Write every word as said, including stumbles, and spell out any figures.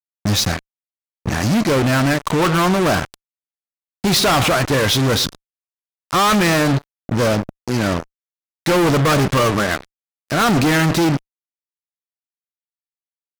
in a second. Now you go down that corridor on the left. He stops right there and says, listen, I'm in the, you know, go with a buddy program. And I'm guaranteed